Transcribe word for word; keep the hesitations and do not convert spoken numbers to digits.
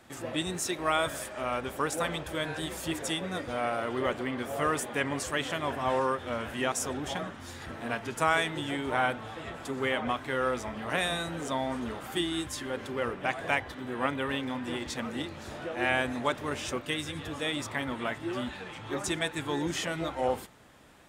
I've been in SIGGRAPH uh, the first time in twenty fifteen. Uh, we were doing the first demonstration of our uh, V R solution, and at the time you had to wear markers on your hands, on your feet, you had to wear a backpack to do the rendering on the H M D. And what we're showcasing today is kind of like the ultimate evolution of